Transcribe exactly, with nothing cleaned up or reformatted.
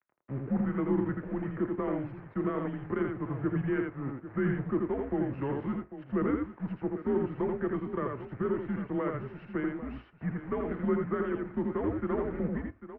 O coordenador de comunicação institucional e imprensa do Gabinete da Educação, Paulo Jorge, esclarece que os professores não cadastrados tiveram seus salários suspensos e, se não regularizarem a situação, serão removidos.